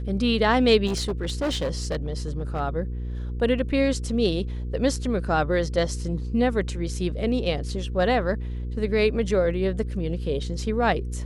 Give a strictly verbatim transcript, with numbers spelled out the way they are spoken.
"Indeed, I may be superstitious," said Missus Micawber, "but it appears to me that Mister Micawber is destined never to receive any answers whatever to the great majority of the communications he writes.